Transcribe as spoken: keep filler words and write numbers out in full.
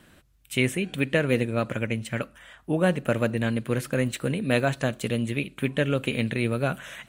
చేసి ట్విట్టర్ వేదికగా ప్రకటించాడు. ఉగాది పర్వదినాన్ని పురస్కరించుకుని మెగాస్టార్ చిరంజీవి ట్విట్టర్లోకి ఎంట్రీ ఇవ్వగా